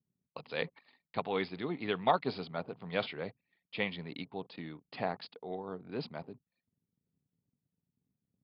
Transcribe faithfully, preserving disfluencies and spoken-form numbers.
let's say. A couple ways to do it, either Marcus's method from yesterday, changing the equal to text, or this method,